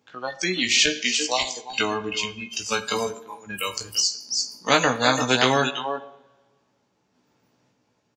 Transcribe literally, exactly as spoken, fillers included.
correctly, you should be flying at the door, but you need to let go of it when it opens. Run around the door.